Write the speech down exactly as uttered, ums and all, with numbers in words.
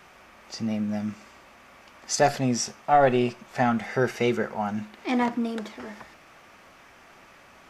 to name them. Stephanie's already found her favorite one. And I've named her.